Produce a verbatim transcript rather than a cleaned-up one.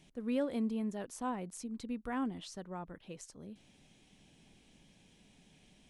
"The real Indians outside seem to be brownish," said Robert hastily.